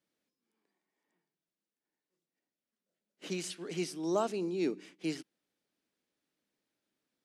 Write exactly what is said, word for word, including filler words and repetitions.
He's, he's loving you. He's